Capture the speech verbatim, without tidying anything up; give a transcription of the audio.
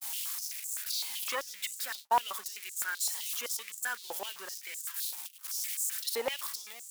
Tu es le Dieu qui abat l'orgueil des princes. Tu es redoutable, roi de la terre. Je célèbre ton nom